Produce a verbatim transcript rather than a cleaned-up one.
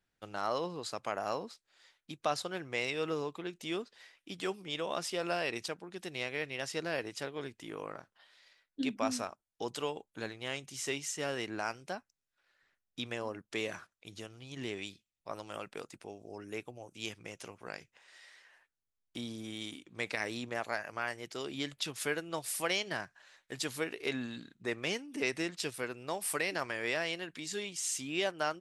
estacionados, o sea, parados, y paso en el medio de los dos colectivos y yo miro hacia la derecha porque tenía que venir hacia la derecha del colectivo, ¿verdad? ¿Qué Ujú. pasa? Otro, la línea veintiséis se adelanta y me golpea y yo ni le vi cuando me golpeó, tipo, volé como diez metros por ahí. Y me caí, me arra- me arañé todo y el chofer no frena. El chofer, el demente, este el chofer no frena, me ve ahí en el piso y sigue andando.